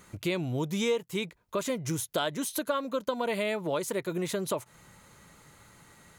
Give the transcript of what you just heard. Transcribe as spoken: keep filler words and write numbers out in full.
सामकें मुदयेर थीक कशें ज्युस्ता ज्युस्त काम करता मरे हें व्हॉयस रॅकॉग्निशन सॉफ्ट